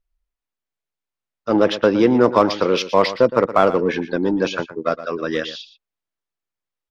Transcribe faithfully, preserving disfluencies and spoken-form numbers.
En l'expedient no consta resposta per part de l'Ajuntament de Sant Cugat del Vallès.